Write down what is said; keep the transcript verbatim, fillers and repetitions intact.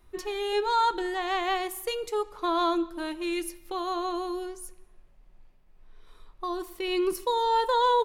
him a blessing to conquer his foes. All things for the